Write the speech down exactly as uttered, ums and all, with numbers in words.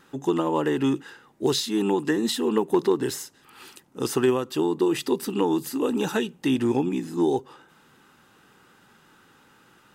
行われる教えの伝承のことです。それはちょうど一つの器に入っているお水を